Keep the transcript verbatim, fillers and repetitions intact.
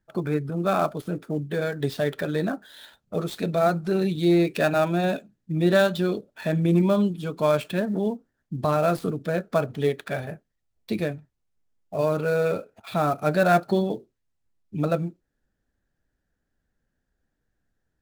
आपको भेज दूंगा, आप उसमें फूड डिसाइड कर लेना। और उसके बाद ये क्या नाम है, मेरा जो है मिनिमम जो कॉस्ट है वो बारह सौ रुपये पर प्लेट का है। ठीक है। और अ, हाँ, अगर आपको मतलब